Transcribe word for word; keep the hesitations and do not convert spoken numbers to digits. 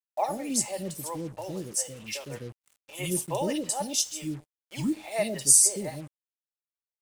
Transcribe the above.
Armies had to throw bullets at each other, and if a bullet touched you, you had to sit out.